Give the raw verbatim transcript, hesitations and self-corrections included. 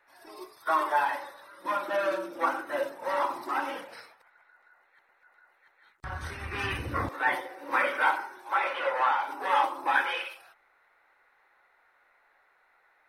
当代我们玩的广泛，T V 来买了买着玩广泛。